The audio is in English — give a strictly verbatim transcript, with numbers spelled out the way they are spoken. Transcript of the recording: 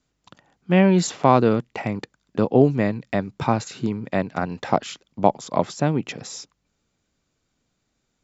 Mary's father thanked the old man and passed him an untouched box of sandwiches.